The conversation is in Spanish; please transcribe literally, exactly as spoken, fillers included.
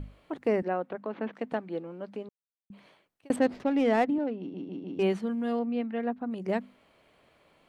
porque la otra cosa es que también uno tiene que ser solidario y, y es un nuevo miembro de la familia